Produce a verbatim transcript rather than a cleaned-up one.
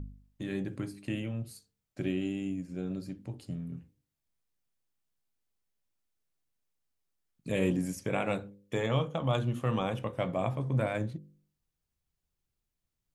E aí depois fiquei uns três anos e pouquinho. É, eles esperaram até eu acabar de me formar, tipo, acabar a faculdade.